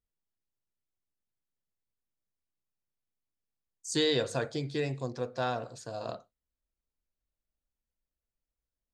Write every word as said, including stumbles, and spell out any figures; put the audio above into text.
Sí, o sea, ¿quién quieren contratar? O sea,